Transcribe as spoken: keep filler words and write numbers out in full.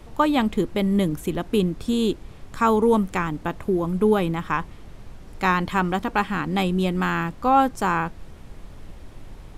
ก็ยังถือเป็นหนึ่งศิลปินที่เข้าร่วมการประท้วงด้วยนะคะการทำรัฐประหารในเมียนมาก็จะ